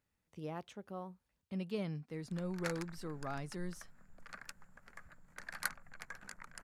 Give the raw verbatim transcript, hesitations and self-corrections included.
theatrical. And again, there's no robes or risers.